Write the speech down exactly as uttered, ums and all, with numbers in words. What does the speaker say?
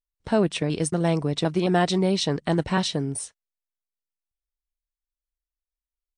Poetry is the language of the imagination and the passions.